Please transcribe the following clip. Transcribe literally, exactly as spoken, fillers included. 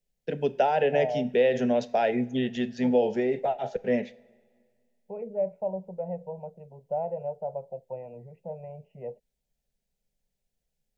tributária, né, que É, impede o nosso país de, de desenvolver e ir para frente. pois é, tu falou sobre a reforma tributária, né? Eu estava acompanhando justamente